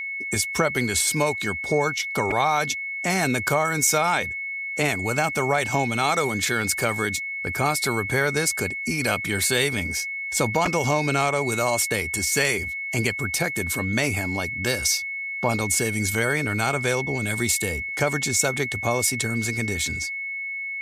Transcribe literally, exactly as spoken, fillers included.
is prepping to smoke your porch, garage, and the car inside. And without the right home and auto insurance coverage, the cost to repair this could eat up your savings. So bundle home and auto with Allstate to save and get protected from mayhem like this. Bundled savings vary and are not available in every state. Coverage is subject to policy terms and conditions.